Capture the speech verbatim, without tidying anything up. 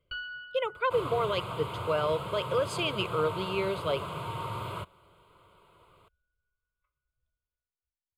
You know, probably more like the twelve, like, let's say in the early years, like